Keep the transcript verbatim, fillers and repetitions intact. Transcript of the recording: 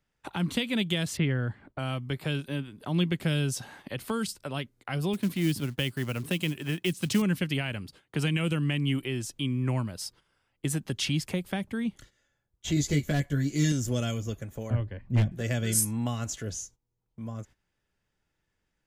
I'm taking a guess here uh, because uh, only because at first, like I was a little confused with a bakery, but I'm thinking it's the two hundred fifty items because I know their menu is enormous. Is it the Cheesecake Factory? Cheesecake Factory is what I was looking for. Okay. Yeah, they have a monstrous, monstrous.